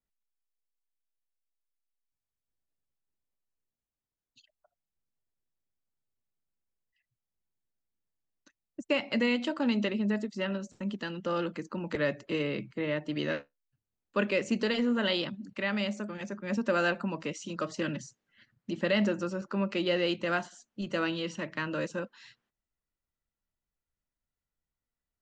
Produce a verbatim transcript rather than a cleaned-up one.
Es que, de hecho, con la inteligencia artificial nos están quitando todo lo que es como creat- eh, creatividad. Porque si tú le dices a la I A, créame esto, con esto, con eso, te va a dar como que cinco opciones diferentes. Entonces, como que ya de ahí te vas y te van a ir sacando eso.